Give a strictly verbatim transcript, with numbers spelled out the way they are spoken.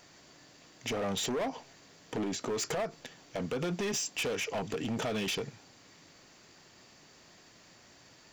Jalan Surau, Police Coast Guard, and Methodist Church of the Incarnation.